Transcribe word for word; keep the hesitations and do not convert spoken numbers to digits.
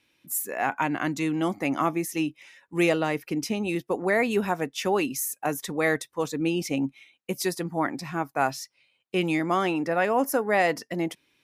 and, and do nothing. Obviously, real life continues, but where you have a choice as to where to put a meeting, it's just important to have that in your mind. And I also read an interview